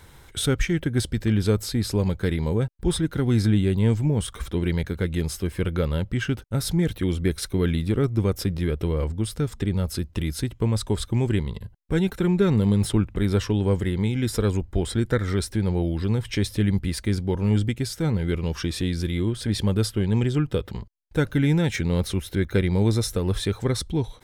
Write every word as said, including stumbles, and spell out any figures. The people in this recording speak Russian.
Сообщают о госпитализации Ислама Каримова после кровоизлияния в мозг, в то время как агентство Фергана пишет о смерти узбекского лидера двадцать девятого августа в тринадцать тридцать по московскому времени. По некоторым данным, инсульт произошел во время или сразу после торжественного ужина в честь олимпийской сборной Узбекистана, вернувшейся из Рио с весьма достойным результатом. Так или иначе, но отсутствие Каримова застало всех врасплох.